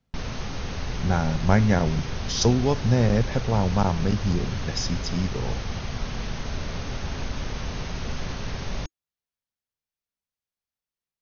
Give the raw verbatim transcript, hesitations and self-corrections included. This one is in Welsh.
Na, mae'n iawn, sylwodd neb heblaw mam ei hun nes i ti ddod.